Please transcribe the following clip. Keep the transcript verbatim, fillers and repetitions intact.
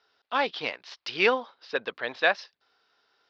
"I can't steal," said the princess.